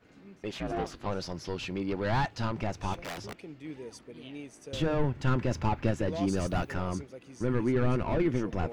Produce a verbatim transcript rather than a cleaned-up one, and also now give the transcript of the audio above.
Make sure you also follow us on social media. We're at Tomcast Podcast. He can do this, but he needs to. Show Tomcast Podcast at gmail dot com. Remember, we are on all your favorite platforms.